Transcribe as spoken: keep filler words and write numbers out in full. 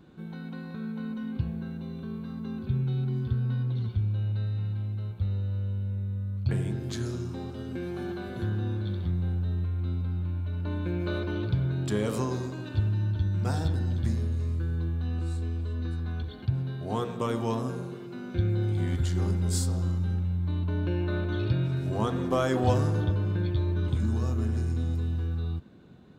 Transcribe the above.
Angel, devil, man and beast, one by one you join the sun, one by one